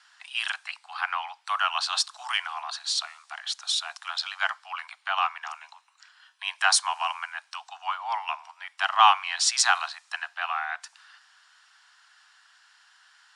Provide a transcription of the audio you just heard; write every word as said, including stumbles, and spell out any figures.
irti, kun hän on ollut todella sellaista kurinalaisessa ympäristössä. Että kyllä se Liverpoolinkin pelaaminen on niin, kuin niin täsmävalmennettu kuin voi olla, mutta niiden raamien sisällä sitten ne pelaajat